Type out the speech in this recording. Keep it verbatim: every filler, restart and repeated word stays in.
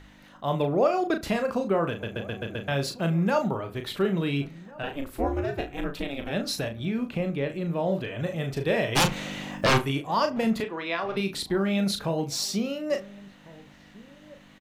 Um, the Royal Botanical Garden has a number of extremely uh, informative and entertaining events that you can get involved in. And today, uh, the augmented reality experience called Seeing